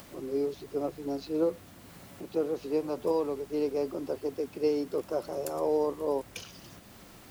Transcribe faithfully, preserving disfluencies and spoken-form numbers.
Cuando digo sistema financiero, me estoy refiriendo a todo lo que tiene que ver con tarjeta de crédito, caja de ahorro,